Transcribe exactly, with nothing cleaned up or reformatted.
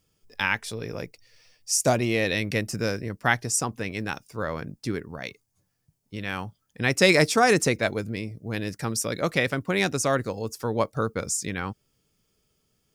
actually like study it and get to the, you know, practice something in that throw and do it right, you know? And I take, I try to take that with me when it comes to like, okay, if I'm putting out this article, it's for what purpose, you know?